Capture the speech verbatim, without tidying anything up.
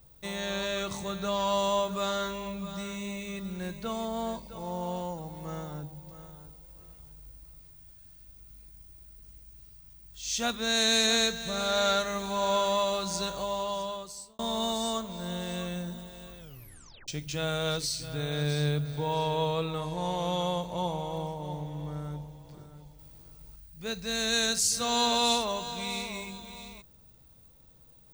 خداوندی ندا آمد، شب پرواز آسانه شکست بالها آمد. بده ساقی